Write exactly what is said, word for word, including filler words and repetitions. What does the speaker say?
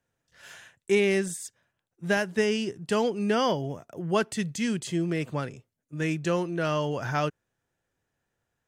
is that they don't know what to do to make money. They don't know how